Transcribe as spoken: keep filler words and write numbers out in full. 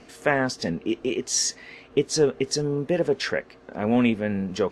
fast, and it, it's it's a it's a bit of a trick. I won't even joke